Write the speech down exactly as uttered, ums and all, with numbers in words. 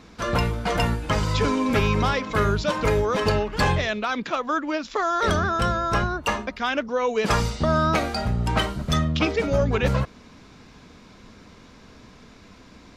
To me, my fur's adorable, and I'm covered with fur. I kind of grow it. Fur keeps me warm with it.